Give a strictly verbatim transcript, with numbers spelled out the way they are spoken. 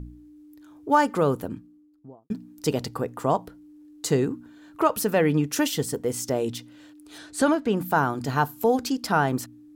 Why grow them? One, to get a quick crop. Two, crops are very nutritious at this stage. Some have been found to have forty times